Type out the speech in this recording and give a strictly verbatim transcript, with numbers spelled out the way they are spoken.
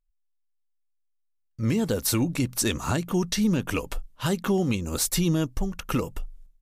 Mehr dazu gibt's im Heiko Thieme Club. heiko Bindestrich thieme Punkt club